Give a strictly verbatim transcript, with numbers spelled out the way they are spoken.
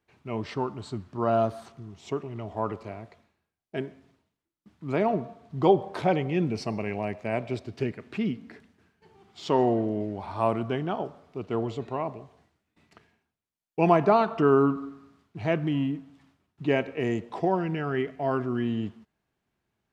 no shortness of breath, certainly no heart attack. And they don't go cutting into somebody like that just to take a peek. So how did they know that there was a problem? Well, my doctor had me get a coronary artery